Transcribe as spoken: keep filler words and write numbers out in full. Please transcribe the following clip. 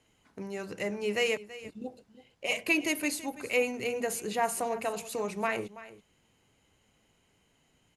A minha, a minha ideia é que o Facebook, é, quem tem Facebook é- ainda já são aquelas pessoas mais